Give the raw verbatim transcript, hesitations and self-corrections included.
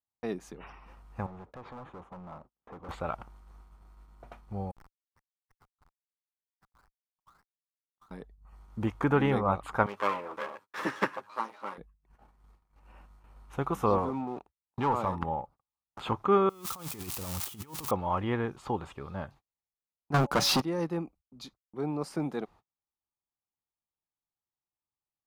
ないですよ。でも絶対しますよ、そんな成功したら。もう、はい。ビッグドリームは掴みたいので。はいはい。それこそ、りょうさんも、職関係で言ったら起業とかもありえるそうですけどね。なんか知り合いで自分の住んでる